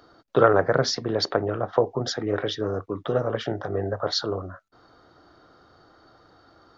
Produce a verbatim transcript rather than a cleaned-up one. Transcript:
Durant la Guerra Civil espanyola fou conseller regidor de Cultura de l'Ajuntament de Barcelona.